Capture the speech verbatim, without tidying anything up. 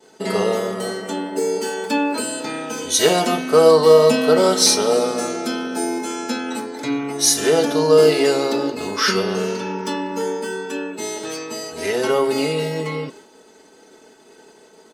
Зеркало краса, светлая душа, вера в ней.